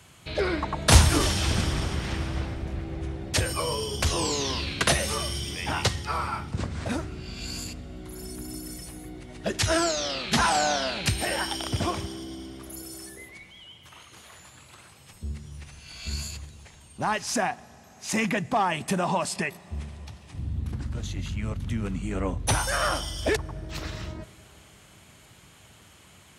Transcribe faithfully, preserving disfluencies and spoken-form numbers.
That's it. Say goodbye to the hostage. This is your doing, hero.